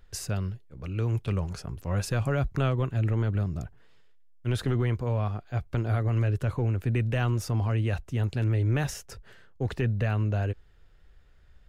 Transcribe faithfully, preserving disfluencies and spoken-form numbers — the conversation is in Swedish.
Sen jobba lugnt och långsamt, vare sig jag har öppna ögon eller om jag blundar. Men nu ska vi gå in på öppen ögonmeditationen, för det är den som har gett egentligen mig mest, och det är den där